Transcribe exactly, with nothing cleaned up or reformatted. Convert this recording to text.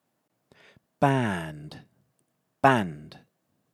band, band.